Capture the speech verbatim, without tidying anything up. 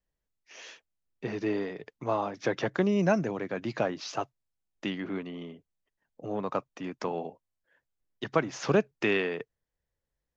え、で、まあ、じゃあ逆になんで俺が理解したっていう風に思うのかっていうと、やっぱりそれって